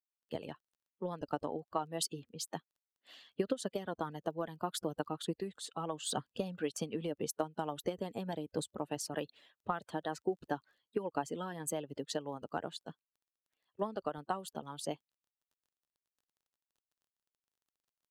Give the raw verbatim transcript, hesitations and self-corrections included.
ja luontokato uhkaa myös ihmistä. Jutussa kerrotaan, että vuoden kaksituhattakaksikymmentäyksi alussa Cambridgein yliopiston taloustieteen emeritusprofessori Partha Dasgupta julkaisi laajan selvityksen luontokadosta. Luontokadon taustalla on se,